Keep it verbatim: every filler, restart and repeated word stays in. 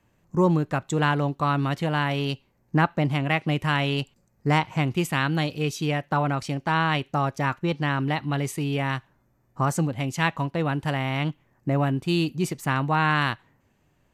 ร่วมมือกับจุฬาลงกรณ์มหาวิทยาลัยนับเป็นแห่งแรกในไทยและแห่งที่สามในเอเชียตะวันออกเฉียงใต้ต่อจากเวียดนามและมาเลเซียหอสมุดแห่งชาติของไต้หวันแถลงในวันที่ยี่สิบสามว่า